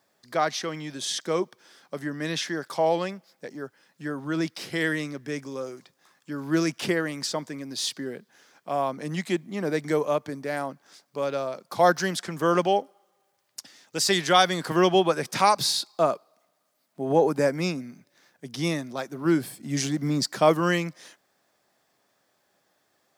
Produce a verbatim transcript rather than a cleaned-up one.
God showing you the scope of your ministry or calling, that you're you're really carrying a big load. You're really carrying something in the Spirit. Um, and you could, you know, they can go up and down. But uh, Car Dreams convertible. Let's say you're driving a convertible, but the top's up. Well, what would that mean? Again, like the roof, usually means covering,